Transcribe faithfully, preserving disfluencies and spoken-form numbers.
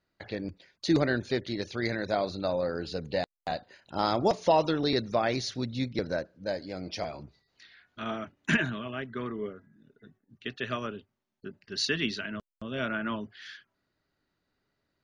and two hundred fifty to three hundred thousand dollars of debt. Uh, what fatherly advice would you give that that young child? Uh, well, I'd go to a, a get the hell out of the, the cities. I know that. I know